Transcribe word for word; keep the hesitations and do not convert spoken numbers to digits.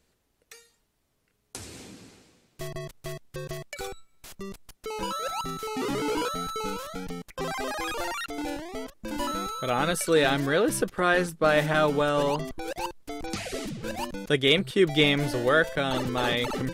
But honestly, I'm really surprised by how well the GameCube games work on my com